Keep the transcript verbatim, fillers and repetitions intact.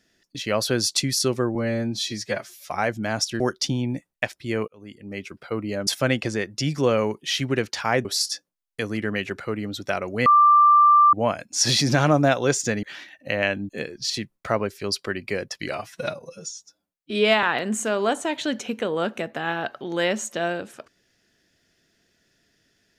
She also has two silver wins. She's got five Masters, fourteen F P O Elite and Major podiums. It's funny because at D-Glow, she would have tied most Elite or Major podiums without a win. One. So she's not on that list anymore. And she probably feels pretty good to be off that list. Yeah. And so let's actually take a look at that list of